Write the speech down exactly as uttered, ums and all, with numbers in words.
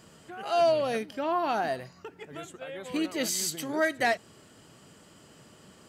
Oh my god! I guess, I guess he destroyed that.